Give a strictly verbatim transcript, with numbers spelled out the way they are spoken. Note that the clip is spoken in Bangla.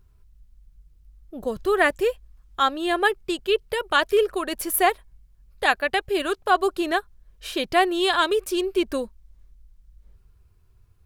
গতরাতে আমি আমার টিকিটটা বাতিল করেছি স্যার। টাকাটা ফেরত পাবো কিনা সেটা নিয়ে আমি চিন্তিত।